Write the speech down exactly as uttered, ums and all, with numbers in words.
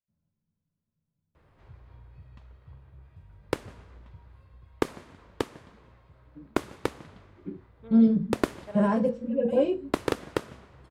امم كان عندك فكرة طيب؟